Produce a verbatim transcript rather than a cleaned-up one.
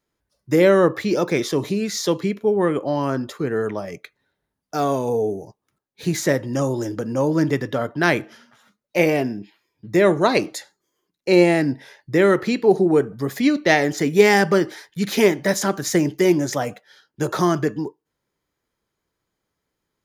There are pe- okay, so he's so people were on Twitter like, oh, he said Nolan, but Nolan did The Dark Knight. And they're right. And there are people who would refute that and say, yeah, but you can't, that's not the same thing as like the comic.